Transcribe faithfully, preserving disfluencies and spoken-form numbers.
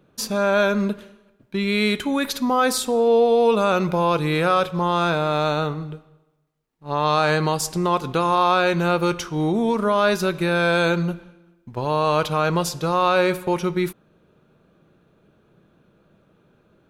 send betwixt my soul and body at my end. I must not die never to rise again, but I must die for to be